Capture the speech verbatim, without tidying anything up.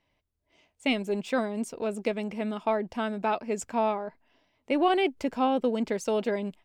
Sam's insurance was giving him a hard time about his car. They wanted to call the Winter Soldier and